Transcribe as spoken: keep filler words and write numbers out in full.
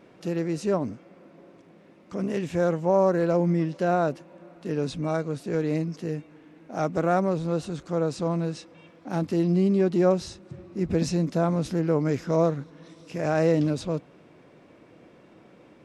televisión. Con el fervor y la humildad de los magos de Oriente, abramos nuestros corazones ante el Niño Dios y presentámosle lo mejor que hay en nosotros.